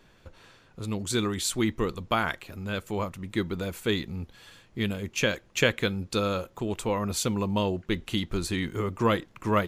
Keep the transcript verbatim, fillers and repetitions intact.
as an auxiliary sweeper at the back, and therefore have to be good with their feet. And you know, Cech, Cech and uh, Courtois are in a similar mould, big keepers who, who are great, great